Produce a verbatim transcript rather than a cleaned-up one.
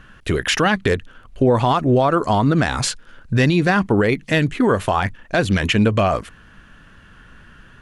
To extract it, pour hot water on the mass, then evaporate and purify as mentioned above.